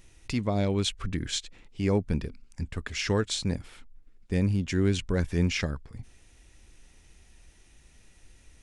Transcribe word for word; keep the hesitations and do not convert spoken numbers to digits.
The vial was produced. He opened it and took a short sniff. Then he drew his breath in sharply.